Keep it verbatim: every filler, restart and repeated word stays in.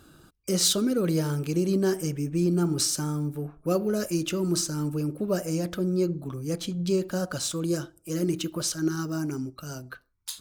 Essomero lyange lirina ebibiina musanvu wabula ekyomusanvu enkuba eyatonnya eggulo yakiggyeeko akasolya era ne kikosa n'abaana mukaaga.